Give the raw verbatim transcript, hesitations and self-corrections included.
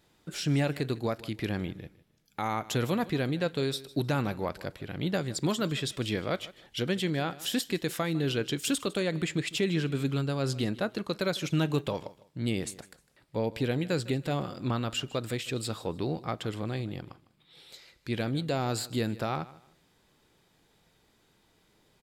przymiarkę do gładkiej piramidy. A czerwona piramida to jest udana gładka piramida, więc można by się spodziewać, że będzie miała wszystkie te fajne rzeczy, wszystko to jakbyśmy chcieli, żeby wyglądała zgięta, tylko teraz już na gotowo. Nie jest tak. Bo piramida zgięta ma na przykład wejście od zachodu, a czerwona jej nie ma. Piramida zgięta